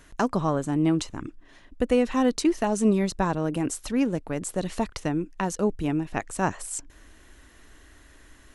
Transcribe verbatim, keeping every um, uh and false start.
Alcohol is unknown to them, but they have had a two thousand years battle against three liquids that affect them as opium affects us.